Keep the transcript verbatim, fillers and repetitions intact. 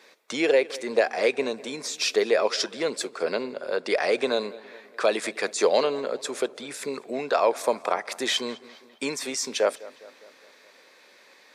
direkt in der eigenen Dienststelle auch studieren zu können, die eigenen Qualifikationen zu vertiefen und auch vom Praktischen ins Wissenschaft